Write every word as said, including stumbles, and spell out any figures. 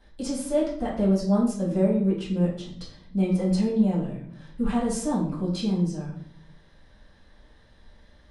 It is said that there was once a very rich merchant named Antoniello, who had a son called Cienzo.